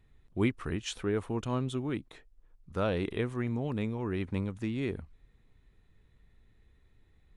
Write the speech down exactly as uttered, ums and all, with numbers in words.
We preach three or four times a week, they every morning or evening of the year.